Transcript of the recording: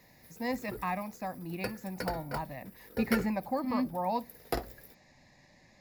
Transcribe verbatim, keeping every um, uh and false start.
business if I don't start meetings until eleven, because in the corporate mm-hmm. world,